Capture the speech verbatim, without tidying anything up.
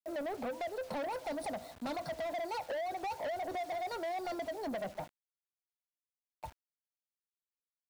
නෙමෙයි ගොඩනැගිලි කවුරුත් තමසම මම කතා කරන ඕන දෙයක් ඕන විදිහට කරගෙන මේ මම මෙතන ඉඳගත්තා